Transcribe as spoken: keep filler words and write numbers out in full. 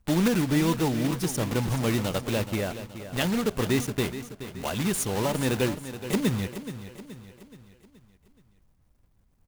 പുനരുപയോഗ ഊർജ്ജ സംരംഭം വഴി നടപ്പിലാക്കിയ ഞങ്ങളുടെ പ്രദേശത്തെ വലിയ സോളാർ നിരകൾ എന്നെ